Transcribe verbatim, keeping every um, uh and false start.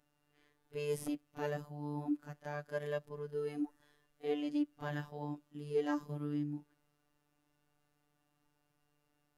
Basic පළහෝම් කතා කරලා පුරුදු වෙමු. එළිදි පළහෝම් ලියලා හුරු වෙමු.